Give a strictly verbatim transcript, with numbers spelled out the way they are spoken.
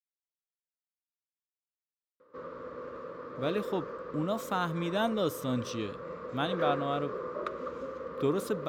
ولی خب اونا فهمیدن داستان چیه. من این برنامه رو درست